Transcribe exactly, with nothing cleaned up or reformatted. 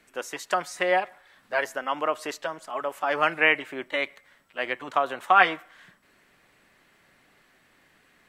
the systems here, that is the number of systems out of five hundred. If you take like a two thousand five,